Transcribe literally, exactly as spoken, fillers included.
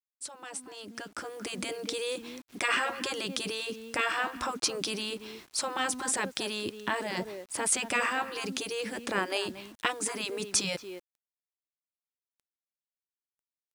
समाजनि गोख्रों दैदेनगिरि, गाहाम गेलेगिरि, गाहाम फावथिंगिरि, समाज फोसाबगिरि आरो सासे गाहाम लिरगिरि होत्रानै आं जेरै मिथियो।